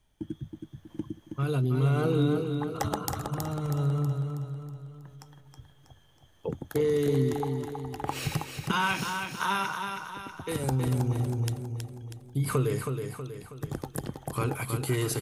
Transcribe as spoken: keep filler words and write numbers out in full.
Mal animal. Ah. Ok. Ah, ah, ah, ah. Eh, híjole, híjole, híjole, híjole. ¿Cuál? ¿Aquí qué es?